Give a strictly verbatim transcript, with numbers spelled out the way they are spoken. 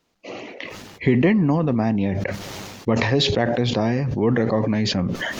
He didn't know the man yet, but his practiced eye would recognize him.